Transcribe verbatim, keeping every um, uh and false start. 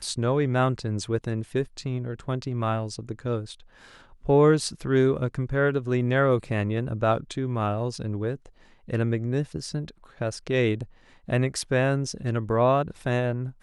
snowy mountains within fifteen or twenty miles of the coast, pours through a comparatively narrow canyon about two miles in width in a magnificent cascade, and expands in a broad fan